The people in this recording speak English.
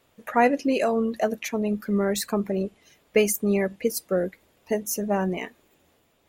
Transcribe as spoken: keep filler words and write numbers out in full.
a privately owned electronic commerce company based near Pittsburgh, Pennsylvania.